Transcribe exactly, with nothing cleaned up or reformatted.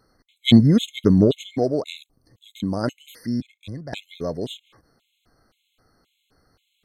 and use the mobile app to monitor feed and battery levels.